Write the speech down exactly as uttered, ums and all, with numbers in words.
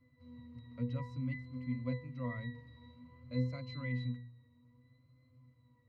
Adjust the mix between wet and dry as saturation